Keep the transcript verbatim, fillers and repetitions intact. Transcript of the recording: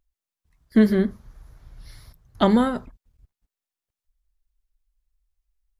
Hı hı. Ama